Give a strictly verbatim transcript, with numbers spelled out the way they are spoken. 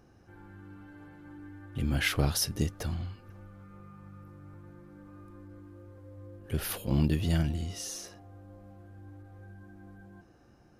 Les mâchoires se détendent. Le front devient lisse.